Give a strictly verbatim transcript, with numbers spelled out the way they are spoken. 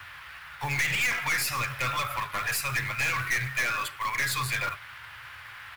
Convenía pues adaptar la fortaleza de manera urgente a los progresos de la